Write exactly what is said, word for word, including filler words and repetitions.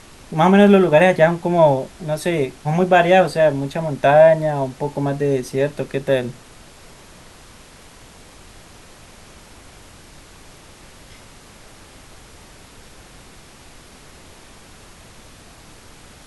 Más o menos los lugares allá son como, no sé, son muy variados, o sea, mucha montaña, un poco más de desierto, ¿qué tal?